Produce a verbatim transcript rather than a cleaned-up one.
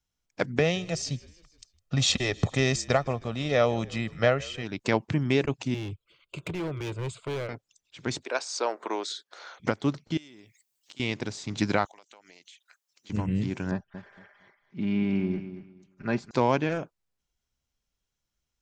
É bem assim, clichê, porque esse Drácula que eu li é o de Mary Shelley, que é o primeiro que, que criou mesmo. Esse foi a, tipo, a inspiração pros, pra tudo que, que entra assim de Drácula atualmente, de Uhum. vampiro, né? E na história